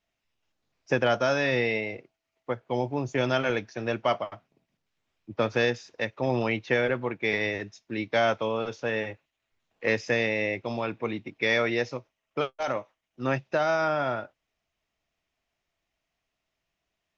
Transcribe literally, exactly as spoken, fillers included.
Se trata de, pues, cómo funciona la elección del Papa. Entonces es como muy chévere porque explica todo ese, ese, como el politiqueo y eso. Claro, no está,